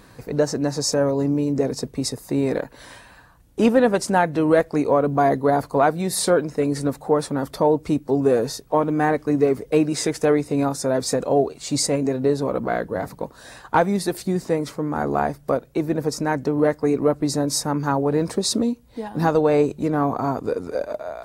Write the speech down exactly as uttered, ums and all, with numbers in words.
It doesn't necessarily mean that it's a piece of theater. Even if it's not directly autobiographical, I've used certain things, and of course when I've told people this, automatically they've eighty-sixed everything else that I've said, oh, she's saying that it is autobiographical. I've used a few things from my life, but even if it's not directly, it represents somehow what interests me, yeah. and how the way, you know, uh, the, the,